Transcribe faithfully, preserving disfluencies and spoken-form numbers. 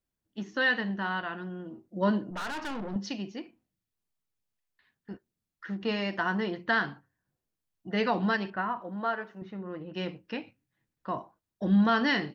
있어야 된다라는 원, 말하자면 원칙이지? 그, 그게 나는 일단 내가 엄마니까 엄마를 중심으로 얘기해 볼게. 그러니까 엄마는